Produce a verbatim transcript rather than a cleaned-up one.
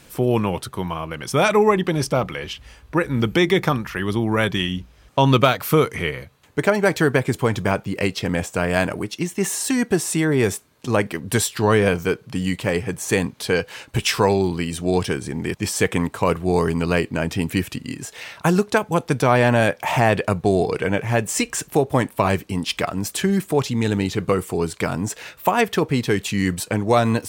four nautical mile limit. So that had already been established. Britain, the bigger country, was already on the back foot here. But coming back to Rebecca's point about the H M S Diana, which is this super serious like destroyer that the U K had sent to patrol these waters in the, this second Cod War in the late nineteen fifties. I looked up what the Diana had aboard, and it had six four point five inch guns, two forty millimeter Bofors guns, five torpedo tubes, and one